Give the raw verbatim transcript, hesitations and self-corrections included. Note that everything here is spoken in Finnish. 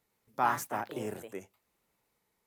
päästää irti.